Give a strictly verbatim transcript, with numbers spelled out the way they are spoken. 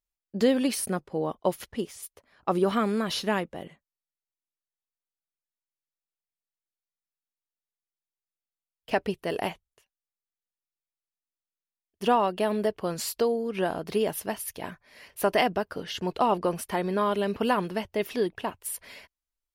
Du lyssnar på Off-Pist av Johanna Schreiber. Kapitel ett. Dragande på en stor röd resväska satte Ebba kurs mot avgångsterminalen på Landvetter flygplats,